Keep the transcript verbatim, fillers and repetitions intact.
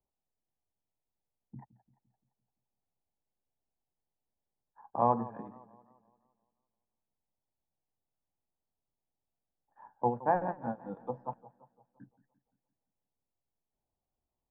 اه، دي حقيقة. هو فعلا ده الصح.